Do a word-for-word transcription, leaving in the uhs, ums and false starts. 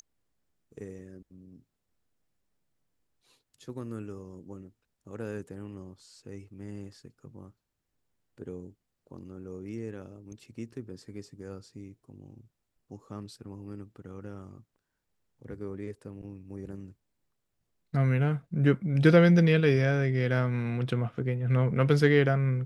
Eh, yo cuando lo, bueno, ahora debe tener unos seis meses capaz, pero cuando lo vi era muy chiquito y pensé que se quedaba así como un hámster más o menos, pero ahora, ahora que volví está muy, muy grande. No, mira, yo, yo también tenía la idea de que eran mucho más pequeños. No, no pensé que eran